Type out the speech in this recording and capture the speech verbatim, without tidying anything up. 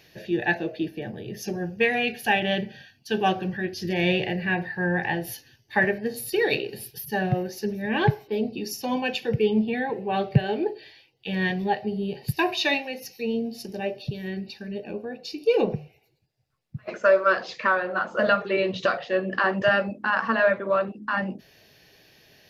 a few F O P families. So we're very excited to welcome her today and have her as part of this series. So Samira, thank you so much for being here. Welcome. And let me stop sharing my screen so that I can turn it over to you. Thanks so much, Karen. That's a lovely introduction. And um, uh, hello, everyone. And